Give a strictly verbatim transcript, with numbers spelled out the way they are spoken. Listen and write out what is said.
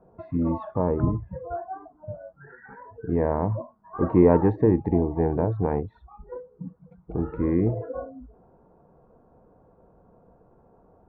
is five. Yeah. Okay, I adjusted the three of them. That's nice. Okay.